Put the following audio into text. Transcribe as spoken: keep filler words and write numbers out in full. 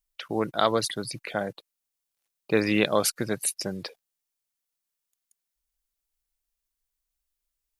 hohen Arbeitslosigkeit, der sie ausgesetzt sind.